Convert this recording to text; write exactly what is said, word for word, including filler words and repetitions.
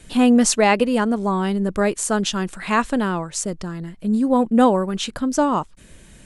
"Hang Miss Raggedy on the line in the bright sunshine for half an hour," said Dinah, "and you won't know her when she comes off."